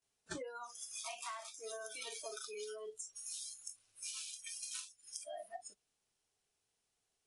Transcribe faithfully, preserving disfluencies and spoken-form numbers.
too. I had to. He was so cute. So I had to.